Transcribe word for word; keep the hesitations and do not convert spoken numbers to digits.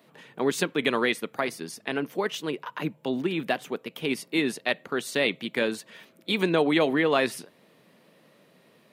and we're simply going to raise the prices. And unfortunately, I believe that's what the case is at Per Se, because even though we all realize